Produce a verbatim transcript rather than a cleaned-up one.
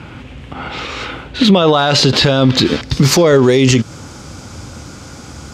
This is my last attempt before I rage again.